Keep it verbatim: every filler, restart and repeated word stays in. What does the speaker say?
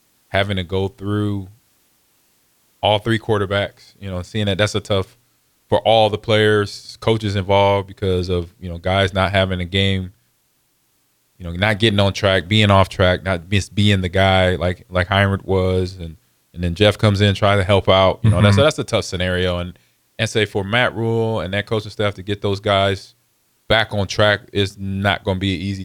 having to go through all three quarterbacks, you know, seeing that that's a tough for all the players, coaches involved because of, you know, guys not having a game, you know, not getting on track, being off track, not just being the guy like like Heinrich was, and and then Jeff comes in trying to help out. You know, mm-hmm. that's that's a tough scenario, and and say for Matt Rhule and that coaching staff to get those guys back on track is not going to be an easy